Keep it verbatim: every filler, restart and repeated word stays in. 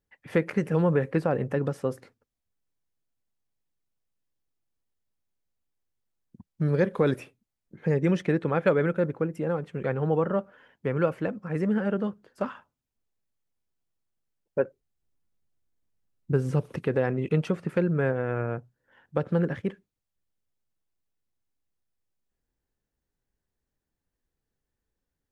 فكرة هما بيركزوا على الإنتاج بس أصلا، من غير كواليتي. هي دي مشكلتهم، عارف؟ لو بيعملوا كده بكواليتي أنا ما عنديش مش... يعني هما بره بيعملوا أفلام عايزين منها إيرادات، صح؟ ب- بالظبط كده. يعني أنت شفت فيلم آه، باتمان الأخير؟